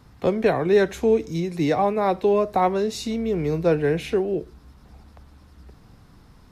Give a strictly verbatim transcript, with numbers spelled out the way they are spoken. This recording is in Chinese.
本表列出以里奥纳多·达文西命名的人事物。